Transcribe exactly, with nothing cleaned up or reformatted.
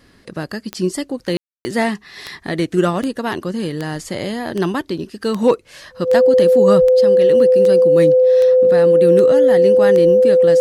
và các cái chính sách quốc tế ra, để từ đó thì các bạn có thể là sẽ nắm bắt được những cái cơ hội hợp tác quốc tế phù hợp trong cái lĩnh vực kinh doanh của mình. Và một điều nữa là liên quan đến việc là